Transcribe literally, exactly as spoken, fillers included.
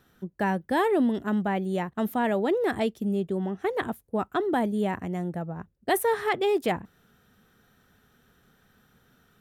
gagarumin ambaliya. An fara wannan aikin ne domin hana afkuwar ambaliya a nan gaba. Ƙasar Haɗeja